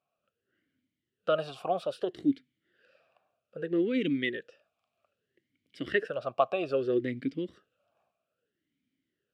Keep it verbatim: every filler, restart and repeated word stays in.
dan is het voor ons als tot goed. Want ik ben, wait a minute. Het zou gek zijn als een paté zo zou denken, toch?